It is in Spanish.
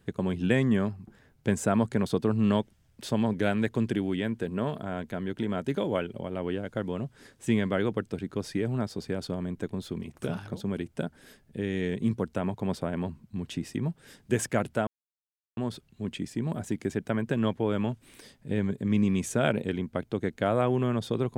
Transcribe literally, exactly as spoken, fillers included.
que como isleños pensamos que nosotros no somos grandes contribuyentes, ¿no?, al cambio climático o, al, o a la huella de carbono. Sin embargo, Puerto Rico sí es una sociedad sumamente consumista, claro. consumerista. Eh, importamos, como sabemos, muchísimo. Descartamos muchísimo. Así que ciertamente no podemos eh, minimizar el impacto que cada uno de nosotros